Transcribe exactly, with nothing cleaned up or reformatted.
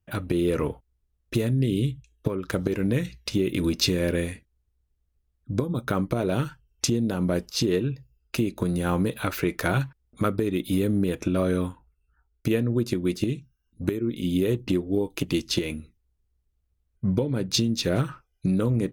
abiro, pien ni pol kabedone tye i wi cere. Boma Kampala tye namba acel ki kunyaw me Afrika ma bedo iye mit loyo, pien wici wici bedo iye dyewor ki dyeceng. Boma Jinja nonge